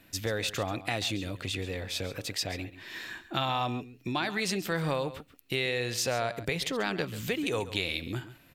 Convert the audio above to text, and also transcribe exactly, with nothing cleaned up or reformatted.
is very strong, as you know, because you're there, so that's exciting. Um, my reason for hope is uh, based around a video game